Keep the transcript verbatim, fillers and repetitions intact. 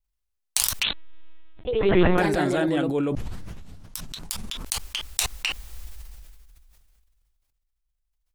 Tanzania golo